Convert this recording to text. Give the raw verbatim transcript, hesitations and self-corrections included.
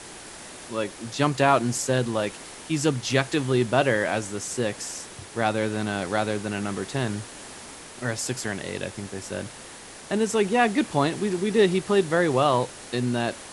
like jumped out and said like he's objectively better as the six rather than a rather than a number ten or a six or an eight, I think they said. And it's like, yeah, good point. We we did. He played very well in that